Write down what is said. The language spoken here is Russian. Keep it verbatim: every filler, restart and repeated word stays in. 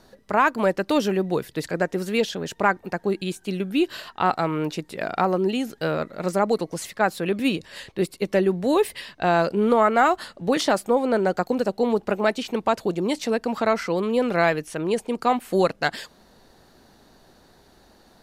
Прагма — это тоже любовь. То есть, когда ты взвешиваешь... Праг... Такой есть стиль любви. А, а, значит, Алан Лиз а, разработал классификацию любви. То есть, это любовь, а, но она больше основана на каком-то таком вот прагматичном подходе. Мне с человеком хорошо, он мне нравится, мне с ним комфортно.